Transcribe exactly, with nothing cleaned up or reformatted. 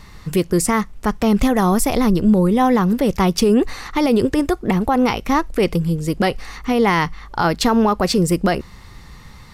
Việc từ xa và kèm theo đó sẽ là những mối lo lắng về tài chính hay là những tin tức đáng quan ngại khác về tình hình dịch bệnh hay là ở trong quá trình dịch bệnh.